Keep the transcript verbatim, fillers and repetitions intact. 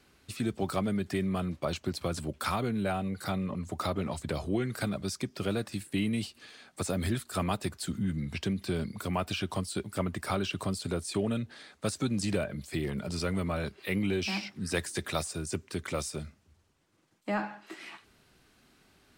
viele Programme, mit denen man beispielsweise Vokabeln lernen kann und Vokabeln auch wiederholen kann, aber es gibt relativ wenig, was einem hilft, Grammatik zu üben, bestimmte grammatische, grammatikalische Konstellationen. Was würden Sie da empfehlen? Also sagen wir mal Englisch, ja. sechste Klasse, siebte Klasse. Ja,